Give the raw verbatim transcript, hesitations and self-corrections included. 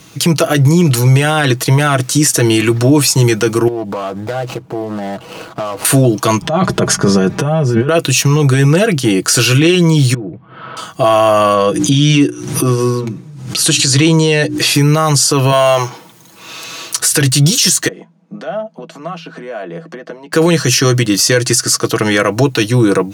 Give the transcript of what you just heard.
каким-то одним, двумя или тремя артистами, и любовь с ними до гроба, отдача полная, full контакт, так сказать, да, забирает очень много энергии, к сожалению. И с точки зрения финансово-стратегической, да, вот в наших реалиях, при этом никого не хочу обидеть, все артисты, с которыми я работаю и работаю,